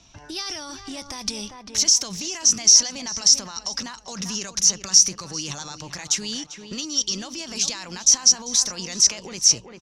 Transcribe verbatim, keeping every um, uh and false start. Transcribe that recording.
Jaro je tady. Přesto výrazné slevy na plastová okna od výrobce Plastikovo Jihlava pokračují, nyní i nově ve Žďáru nad Sázavou Strojírenské ulici.